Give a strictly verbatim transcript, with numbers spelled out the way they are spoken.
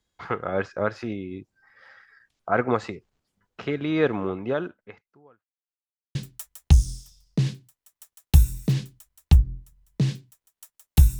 A ver, a ver si, a ver cómo sigue. ¿Qué líder mundial estuvo al...